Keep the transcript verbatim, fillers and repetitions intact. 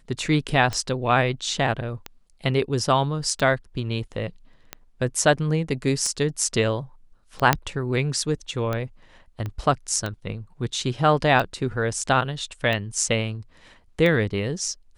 The tree cast a wide shadow, and it was almost dark beneath it. But suddenly the goose stood still, flapped her wings with joy, and plucked something, which she held out to her astonished friend, saying, "There it is.